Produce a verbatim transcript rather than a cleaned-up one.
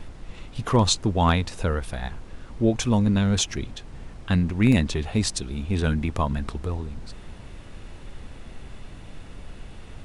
He crossed the wide thoroughfare, walked along a narrow street, and re-entered hastily his own departmental buildings.